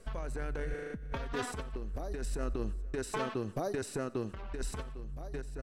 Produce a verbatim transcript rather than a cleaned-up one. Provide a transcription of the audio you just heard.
fazendo aí, vai descendo, vai descendo, descendo, vai descendo, descendo, vai descendo.